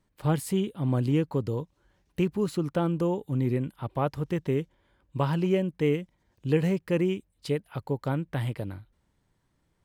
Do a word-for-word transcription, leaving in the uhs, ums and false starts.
ᱯᱷᱟᱹᱨᱥᱤ ᱟᱹᱢᱟᱹᱞᱤᱭᱟᱹ ᱠᱚᱫᱚ ᱴᱤᱯᱩ ᱥᱩᱞᱛᱟᱱ ᱫᱚ ᱩᱱᱤᱨᱮᱱ ᱟᱯᱟᱛ ᱦᱚᱛᱮᱛᱮ ᱵᱟᱹᱦᱞᱤᱭᱮᱱ ᱛᱮ ᱞᱟᱹᱲᱦᱟᱹᱭ ᱠᱟᱹᱨᱤᱭ ᱪᱮᱫ ᱟᱠᱚ ᱠᱟᱱ ᱛᱟᱦᱮᱸ ᱠᱟᱱᱟ ᱾